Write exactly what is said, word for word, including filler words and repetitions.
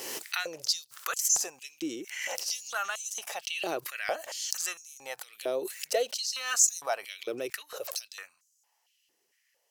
आं जोबोद गोजोनदों दि जों लानाय रैखाथि राहाफोरा जोंनि नेटवर्कआव जायखिजाया साइबार गाग्लोबनायखौ होबथादों।